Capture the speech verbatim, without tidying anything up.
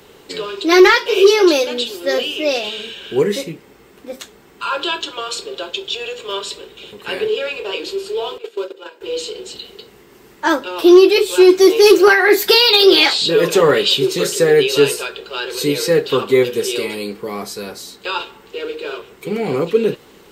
No, not the humans, the thing. What is she? The, I'm Doctor Mossman, Doctor Judith Mossman. Okay. I've been hearing about you since long before the Black Mesa incident. Oh, oh can you just shoot the things while we're scanning it? No, it's alright. She just said it's just... She said forgive the scanning process. Ah, there we go. Come on, open the...